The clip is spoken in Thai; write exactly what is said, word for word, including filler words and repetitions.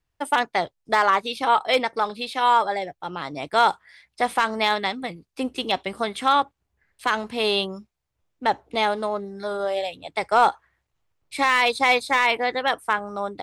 จะฟังแต่ดาราที่ชอบเอ้ยนักร้องที่ชอบอะไรแบบประมาณเนี้ยก็จะฟังแนวนั้นเหมือนจริงๆอ่ะเป็นคนชอบฟังเพลงแบบแนวนนเลยอะไรอย่างเงี้ยแต่ก็ใช่ใช่ใช่ก็จะแบบฟังนนแต่